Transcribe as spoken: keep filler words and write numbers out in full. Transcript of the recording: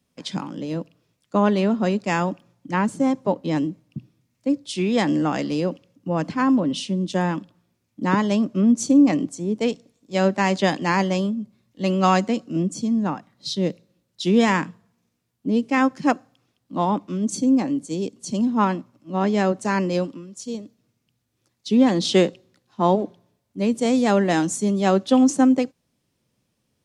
藏了。過了許久，那些僕人的主人來了，和他們算賬。那領五千銀子的又帶着那領另外的五千來說：主啊，你交給我五千銀子，請看，我又賺了五千。主人說：好，你這又良善又忠心的